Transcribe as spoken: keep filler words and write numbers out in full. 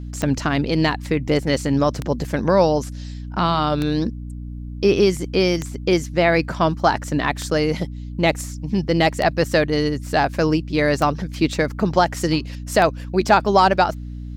some time in that food business in multiple different roles, um, is is is very complex. And actually, next the next episode is uh, for leap year is on the future of complexity. So we talk a lot about